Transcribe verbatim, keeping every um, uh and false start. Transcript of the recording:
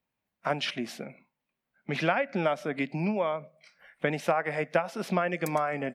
anschließe. Mich leiten lasse geht nur, wenn ich sage, hey, das ist meine Gemeinde,